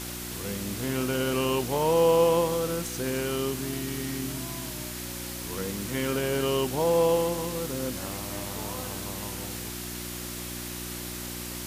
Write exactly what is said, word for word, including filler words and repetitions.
Bring me little water, Sylvie. Bring me little water now.